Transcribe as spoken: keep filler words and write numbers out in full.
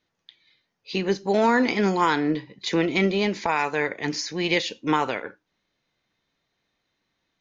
He was born in Lund to an Indian father and Swedish mother.